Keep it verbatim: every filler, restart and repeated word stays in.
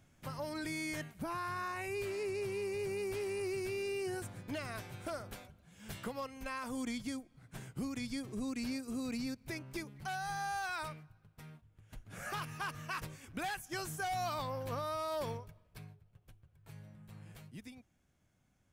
My only advice now, huh? Come on now, who do you, who do you, who do you, who do you think you are? Bless your soul. You think